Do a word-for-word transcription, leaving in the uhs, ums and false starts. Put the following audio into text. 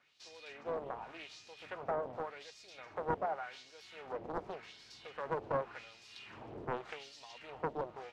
多的一个马力都是这么多的一个性能，会不会带来一个是稳定性，就是说这车可能维修毛病会变多。